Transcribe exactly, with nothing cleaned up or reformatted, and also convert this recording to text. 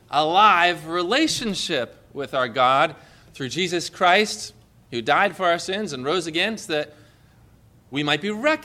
a live relationship with our God through Jesus Christ, who died for our sins and rose again, so that we might be reconciled